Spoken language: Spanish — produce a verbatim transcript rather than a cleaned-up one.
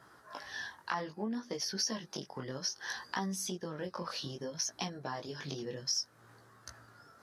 Algunos de sus artículos han sido recogidos en varios libros.